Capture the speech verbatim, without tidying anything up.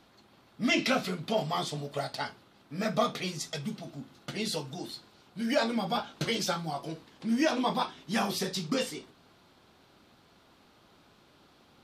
Me Clefin Pon man so mokrata. Meba Prince Edupuku, Prince of Ghosts. Me wi anu maba Prince Amuako. Me wi anu maba ya oseti gbese.